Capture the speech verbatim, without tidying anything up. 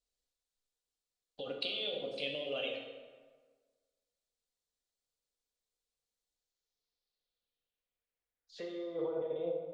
¿Por qué o por qué no lo haría? Sí, igual que a mí.